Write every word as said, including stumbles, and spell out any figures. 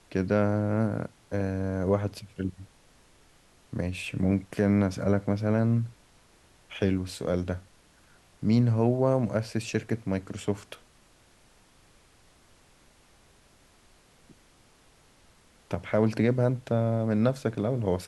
كده آه واحد صفر ليك. ماشي، ممكن أسألك مثلا. حلو السؤال ده. مين هو مؤسس شركة مايكروسوفت؟ طب حاول تجيبها انت من نفسك الأول. هو